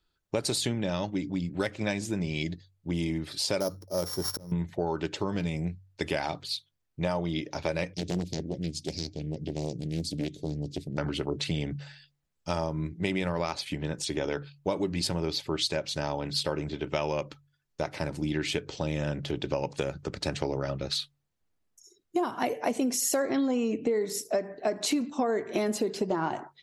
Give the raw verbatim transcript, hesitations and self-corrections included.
let's assume now we, we recognize the need. We've set up a system for determining the gaps. Now we have identified what needs to happen, what development needs to be occurring with different members of our team. Um, maybe in our last few minutes together, what would be some of those first steps now in starting to develop that kind of leadership plan to develop the, the potential around us? Yeah, I, I think certainly there's a, a two-part answer to that.